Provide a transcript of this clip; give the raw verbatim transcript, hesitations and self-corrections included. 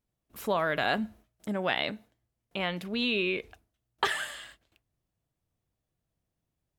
Florida in a way. And we